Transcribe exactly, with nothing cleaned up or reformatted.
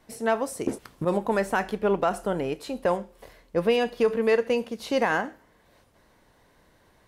ensinar vocês. Vamos começar aqui pelo bastonete. Então, eu venho aqui, eu primeiro tenho que tirar